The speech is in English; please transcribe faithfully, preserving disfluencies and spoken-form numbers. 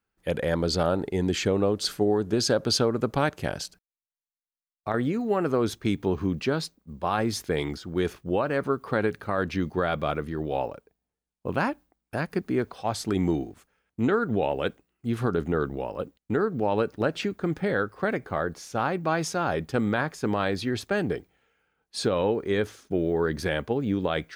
at Amazon in the show notes for this episode of the podcast. Are you one of those people who just buys things with whatever credit card you grab out of your wallet? Well, that, that could be a costly move. NerdWallet, you've heard of NerdWallet. NerdWallet lets you compare credit cards side by side to maximize your spending. So if, for example, you like